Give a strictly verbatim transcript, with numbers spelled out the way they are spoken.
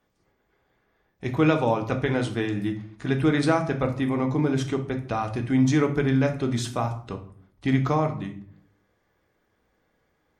E quella volta, appena svegli, che le tue risate partivano come le schioppettate, tu in giro per il letto disfatto, ti ricordi?